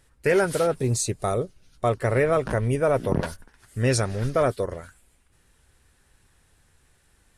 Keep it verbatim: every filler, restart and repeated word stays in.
Té l'entrada principal pel carrer del Camí de la Torre, més amunt de la torre.